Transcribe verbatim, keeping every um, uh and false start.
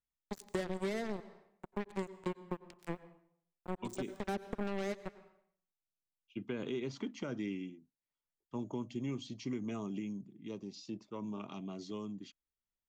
derrière. Donc, ça Ok, sera pour Noël. super. Et est-ce que tu as des... Ton contenu aussi, tu le mets en ligne. Il y a des sites comme euh, Amazon, des choses